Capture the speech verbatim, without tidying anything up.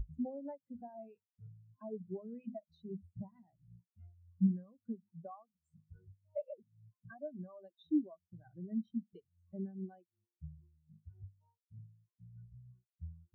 It's more like because I, I worry that she's sad, you know, because dogs, I don't know, like she walks around and then she sits, and I'm like,